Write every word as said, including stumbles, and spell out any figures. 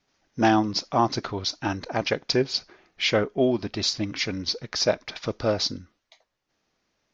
Nouns, articles, and adjectives show all the distinctions except for person.